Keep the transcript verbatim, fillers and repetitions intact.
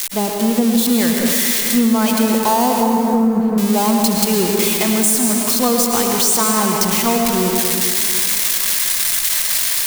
that even here, you might do all the things you want to do, and with someone close by your side to help you.